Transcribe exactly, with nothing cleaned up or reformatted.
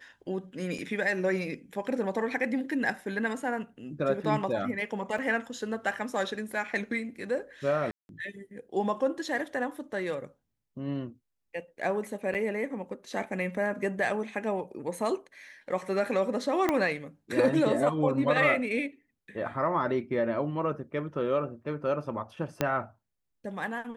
ويعني في بقى اللي هو يعني فقرة المطار والحاجات دي ممكن نقفل لنا مثلا. في بتاع 30 المطار ساعة هناك ومطار هنا نخش لنا بتاع خمسة وعشرين ساعة حلوين كده. فعلا. وما كنتش عرفت انام في الطيارة. امم. كانت اول سفرية ليا فما كنتش عارفة انام، فانا بجد اول حاجة و- وصلت رحت داخلة واخدة شاور ونايمة. يعني انت لو اول صحوني بقى يعني مرة، ايه. يا حرام عليك، يعني اول مرة تركبي طيارة تركبي طيارة 17 ساعة؟ طب ما انا اعمل